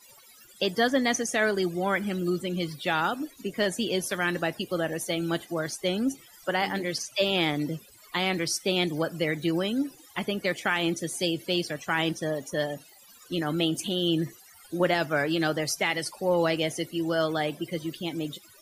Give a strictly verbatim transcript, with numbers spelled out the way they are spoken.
it doesn't necessarily warrant him losing his job because he is surrounded by people that are saying much worse things. But I understand, I understand what they're doing. I think they're trying to save face or trying to, to, you know, maintain whatever, you know, their status quo, I guess, if you will, like, because you can't make